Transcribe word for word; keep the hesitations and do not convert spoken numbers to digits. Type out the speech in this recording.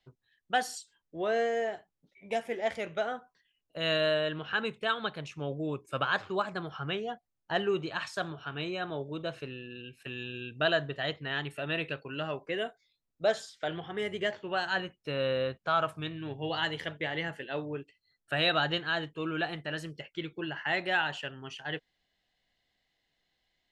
بس وجا في الاخر بقى آه، المحامي بتاعه ما كانش موجود، فبعت له واحده محاميه، قال له دي احسن محاميه موجوده في ال... في البلد بتاعتنا، يعني في امريكا كلها وكده. بس فالمحاميه دي جات له بقى، قعدت آه، تعرف منه، وهو قعد يخبي عليها في الاول. فهي بعدين قعدت تقول له لا انت لازم تحكي لي كل حاجه عشان مش عارف.